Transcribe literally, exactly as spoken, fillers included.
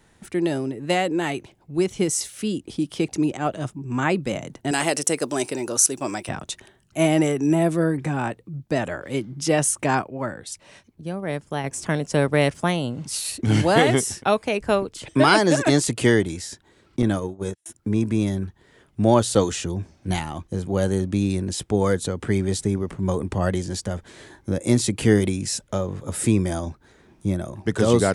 Afternoon, that night, with his feet, he kicked me out of my bed, and I had to take a blanket and go sleep on my couch. And it never got better. It just got worse. Your red flags turn into a red flame. What? Okay, Coach. Mine is insecurities, you know, with me being more social now, is whether it be in the sports or previously we're promoting parties and stuff, the insecurities of a female, you know. Because those, you got